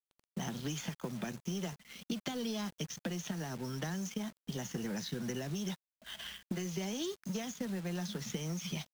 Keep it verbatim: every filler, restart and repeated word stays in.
la risa compartida. Italia expresa la abundancia y la celebración de la vida. Desde ahí ya se revela su esencia